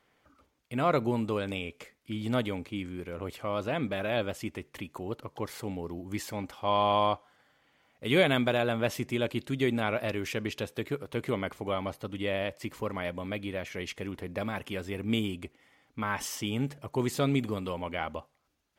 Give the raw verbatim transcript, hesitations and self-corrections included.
Én arra gondolnék, így nagyon kívülről, hogyha az ember elveszít egy trikót, akkor szomorú. Viszont ha egy olyan ember ellen veszítél, aki tudja, hogy nála erősebb, és te ezt tök, tök jól megfogalmaztad, ugye cikk formájában megírásra is került, hogy de már ki azért még más szint, akkor viszont mit gondol magába?